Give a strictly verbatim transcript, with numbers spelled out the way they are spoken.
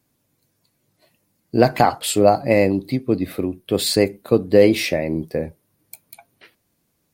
La capsula è un tipo di frutto secco deiscente.